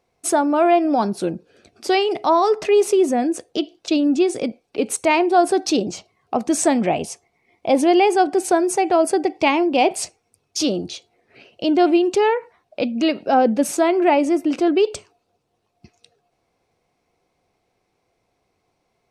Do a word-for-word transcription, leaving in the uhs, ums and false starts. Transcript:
summer and monsoon. So in all three seasons it changes, it, its times also change of the sunrise as well as of the sunset. Also the time gets changed. In the winter it uh, the sun rises little bit